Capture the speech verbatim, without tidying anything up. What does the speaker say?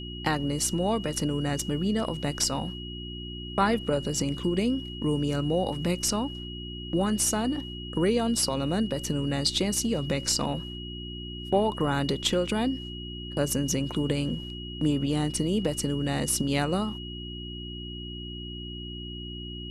Agnes More, better known as Marina of Bexar. Five brothers including Romiel More of Bexar, one son, Rayon Solomon, better known as Jesse of Bexar, four grandchildren, cousins including Mary Anthony, better known as Miella,